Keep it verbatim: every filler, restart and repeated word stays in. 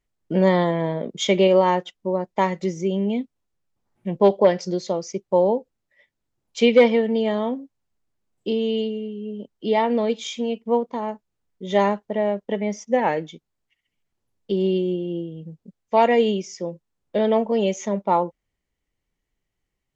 Na... Cheguei lá, tipo, à tardezinha, um pouco antes do sol se pôr. Tive a reunião e, e à noite tinha que voltar já para para minha cidade. E fora isso, eu não conheço São Paulo.